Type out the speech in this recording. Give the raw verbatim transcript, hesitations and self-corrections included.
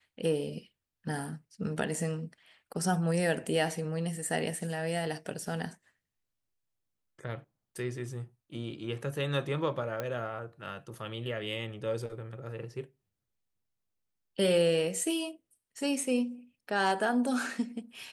Eh, nada, me parecen cosas muy divertidas y muy necesarias en la vida de las personas. Claro, sí, sí, sí. ¿Y, y estás teniendo tiempo para ver a, a tu familia bien y todo eso que me acabas de decir? Eh, sí, sí, sí, cada tanto.